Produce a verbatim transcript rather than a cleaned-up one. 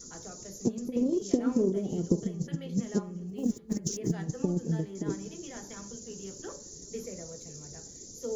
ఆ chapters names ఏంటి, ఎలా ఉంటాయి, లోపల ఇన్ఫర్మేషన్ ఎలా ఉంటుంది, మనకు క్లియర్గా అర్థమవుతుందా లేదా అనేది మీరు ఆ శాంపుల్ పీడిఎఫ్లో డిసైడ్ అవ్వచ్చు అనమాట. సో